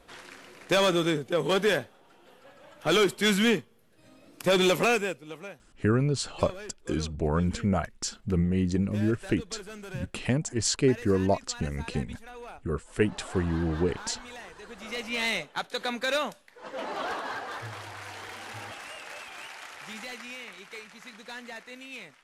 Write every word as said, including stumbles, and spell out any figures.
Hello, excuse me. Here in this hut is born tonight the maiden of your fate. You can't escape your lot, young king. Your fate for you will wait. जीजा जी हैं, ये कहीं किसी दुकान जाते नहीं हैं।